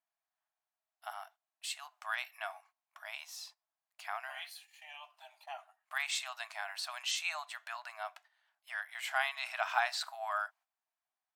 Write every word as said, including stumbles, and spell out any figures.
Uh, shield, brace, no, brace, counter? Brace, shield, then counter. Brace, shield, and counter. So in shield, you're building up, you're, you're trying to hit a high score